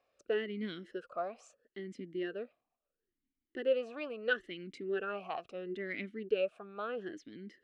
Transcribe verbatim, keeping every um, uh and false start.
"Bad enough, of course," answered the other. "But it is really nothing to what I have to endure every day from my husband,